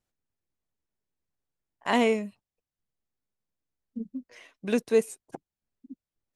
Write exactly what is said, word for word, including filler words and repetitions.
ايوه. بلو تويست.